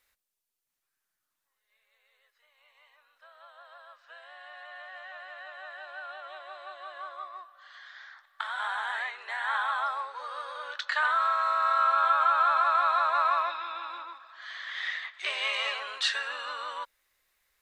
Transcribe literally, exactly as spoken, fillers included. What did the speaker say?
Come into